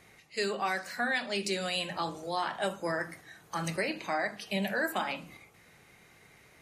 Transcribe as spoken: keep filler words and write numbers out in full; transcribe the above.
who are currently doing a lot of work on the Great Park in Irvine.